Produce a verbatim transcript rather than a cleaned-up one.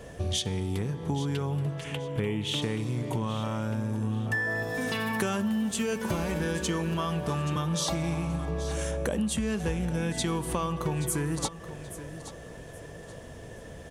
谁也不用被谁管。感觉快乐就忙东忙西，感觉累了就放空自己。